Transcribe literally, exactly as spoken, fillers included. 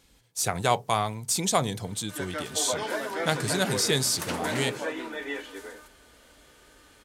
想要帮青少年同志做一点事，那可是呢很现实的嘛，因为